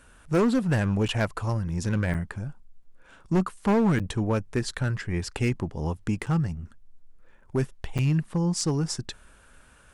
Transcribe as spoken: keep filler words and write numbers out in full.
Those of them which have colonies in America look forward to what this country is capable of becoming, with painful solicitude.